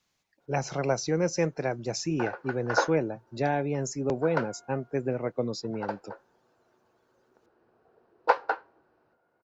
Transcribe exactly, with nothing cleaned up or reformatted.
Las relaciones entre Abjasia y Venezuela ya habían sido buenas antes del reconocimiento.